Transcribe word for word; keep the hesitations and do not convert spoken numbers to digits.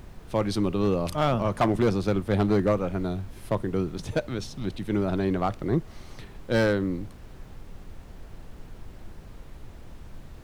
For ligesom at, du ved, at, ah. at kamuflere sig selv, for han ved godt, at han er fucking død, hvis, er, hvis, hvis de finder ud af, at han er en af vagterne, ikke? Øhm.